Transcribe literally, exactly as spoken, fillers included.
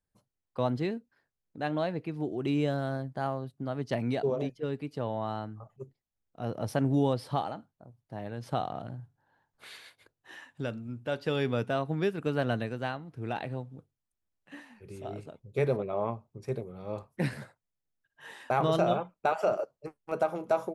Còn chứ, đang nói về cái vụ đi ờ, tao nói về trải nghiệm Đùa đi đấy. chơi cái trò ờ, ở ở Sun World sợ lắm. Tao Thề là sợ. Lần tao chơi mà tao không biết có lần lần này có dám thử lại không. Thử Sợ đi, sợ. không chết đâu mà lo, không chết đâu mà lo. Tao cũng nó sợ nó lắm, tao sợ, nhưng mà tao không tao không